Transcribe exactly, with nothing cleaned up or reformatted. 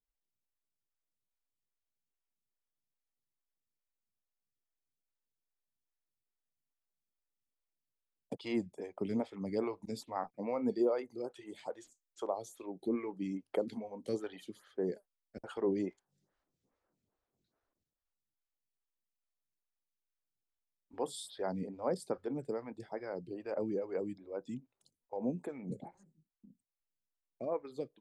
اكيد كلنا في المجال وبنسمع عموما ان الاي اي دلوقتي حديث العصر، وكله بيتكلم ومنتظر يشوف اخره ايه. بص، يعني ان هو يستبدلنا تماما دي حاجه بعيده قوي قوي قوي دلوقتي. هو ممكن. اه بالظبط.